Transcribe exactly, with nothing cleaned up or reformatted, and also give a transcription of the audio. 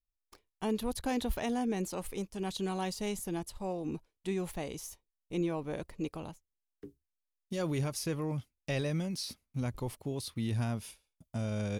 And what kind of elements of internationalization at home do you face in your work, Nicolas? Yeah, we have several elements. Like, of course, we have uh,